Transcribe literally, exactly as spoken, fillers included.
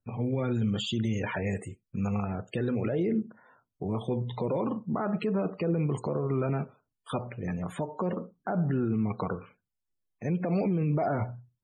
هو اللي ماشي لي حياتي ان انا اتكلم قليل واخد قرار، بعد كده اتكلم بالقرار اللي انا خدته، يعني افكر قبل ما اقرر. انت مؤمن بقى